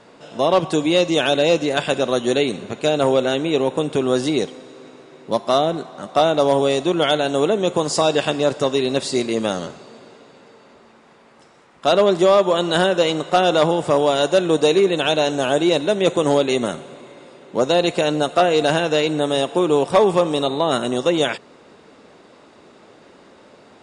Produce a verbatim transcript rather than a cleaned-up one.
ضربت بيدي على يد أحد الرجلين فكان هو الأمير وكنت الوزير. وقال قال وهو يدل على أنه لم يكن صالحا يرتضي لنفسه الإمامة. قال والجواب أن هذا إن قاله فهو أدل دليل على أن عليا لم يكن هو الإمام، وذلك أن قائل هذا إنما يقوله خوفا من الله أن يضيع